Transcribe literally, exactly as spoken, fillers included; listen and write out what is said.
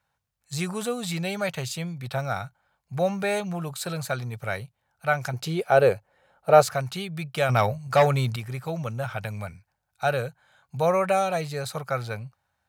जिगुजौ जिनै मायथाइसिम बिथाङा बम्बे मुलुगसोलोंसालिनिफ्राय रांखान्थि आरो राजखान्थि बिगियानआव गावनि डिग्रीखौ मोननो हादोंमोन आरो बड़ौदा रायजो सरकारजों